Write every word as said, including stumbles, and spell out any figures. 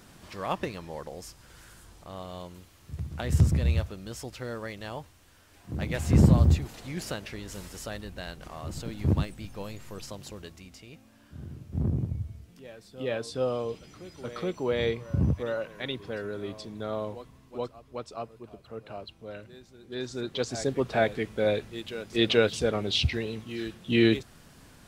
dropping Immortals. Um, Ice is getting up a missile turret right now. I guess he saw too few sentries and decided that uh, Soyu might be going for some sort of D T. Yeah, so, yeah, so a quick way, a quick way for any player really to know what what's up with the Protoss player. This is a, just a simple tactic that Idra said on his stream. You you